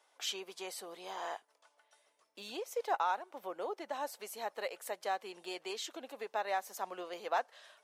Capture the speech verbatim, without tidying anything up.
ශ්‍රී විජේසූරිය ඊයේ සිට ආරම්භ වුණු දෙදහස් විසිහතර එක්සත් ජාතීන්ගේ දේශගුණික විපර්යාස සමුළුවේ හෙවත්